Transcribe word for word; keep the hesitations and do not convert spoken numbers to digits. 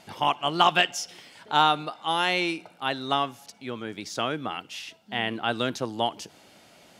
hot. I love it. Um, I I loved your movie so much, and I learnt a lot